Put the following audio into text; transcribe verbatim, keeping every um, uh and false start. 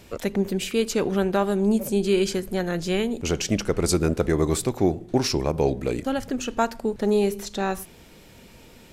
W takim tym świecie urzędowym nic nie dzieje się z dnia na dzień. Rzeczniczka prezydenta Białegostoku Urszula Boublej. Ale w tym przypadku to nie jest czas